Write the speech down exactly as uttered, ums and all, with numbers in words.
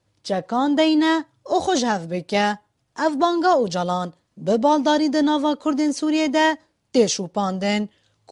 چکان دینه او خوش هف بکه. اف بانگا او جلان به بالداری ده ناوا کردن سوریه ده تشوپاندن